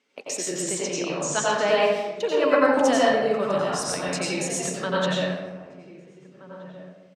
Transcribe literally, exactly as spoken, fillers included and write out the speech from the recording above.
Exeter City on Saturday, joining a reporter who spoke to the assistant manager.